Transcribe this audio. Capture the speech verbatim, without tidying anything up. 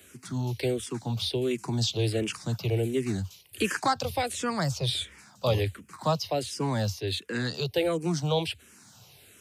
muito quem eu sou como pessoa e como esses dois anos refletiram na minha vida. E que quatro fases são essas? Olha, que quatro fases são essas? Uh, eu tenho alguns nomes